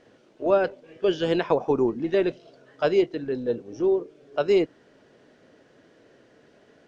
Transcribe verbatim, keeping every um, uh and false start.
وتوجه نحو حلول. لذلك قضية الأجور قضية